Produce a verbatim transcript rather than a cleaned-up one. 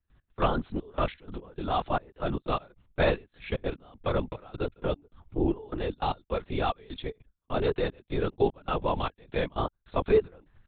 ફ્રાન્સનો રાષ્ટ્રધ્વજ લાફાયત અનુસાર પેરિસ શહેરના પરંપરાગત રંગ ભૂરો અને લાલ પરથી આવે છે અને તેને તિરંગો બનાવવા માટે તેમાં સફેદ રંગ